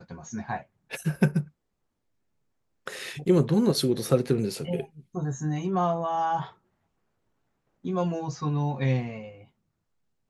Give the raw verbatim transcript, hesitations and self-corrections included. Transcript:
ってますね。はい。今どんな仕事されてるんでしたっえーっけ？とですね、今は、今もその、えー